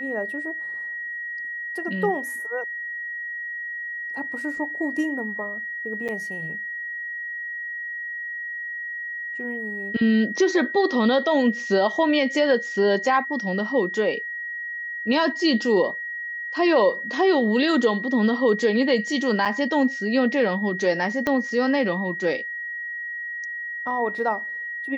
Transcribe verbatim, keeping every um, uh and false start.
意了，就是这个嗯，动词它不是说固定的吗？这个变形就是你嗯，就是不同的动词后面接的词加不同的后缀，你要记住，它有它有五六种不同的后缀，你得记住哪些动词用这种后缀，哪些动词用那种后缀。啊，我知道，就